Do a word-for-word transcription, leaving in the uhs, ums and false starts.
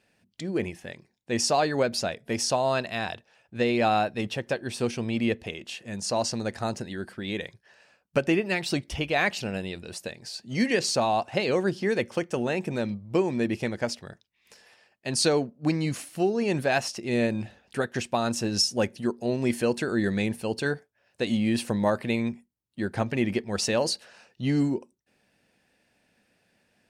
do anything. They saw your website. They saw an ad. They uh, they checked out your social media page and saw some of the content that you were creating. But they didn't actually take action on any of those things. You just saw, hey, over here, they clicked a link and then boom, they became a customer. And so when you fully invest in direct response as like your only filter or your main filter that you use for marketing your company to get more sales, you